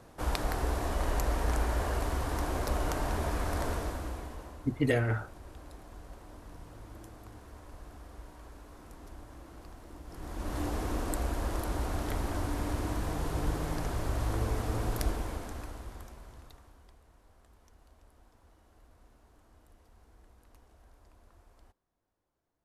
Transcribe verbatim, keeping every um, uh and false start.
Mira.